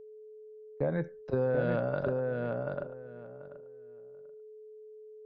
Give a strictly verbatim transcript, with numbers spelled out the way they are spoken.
كانت, كانت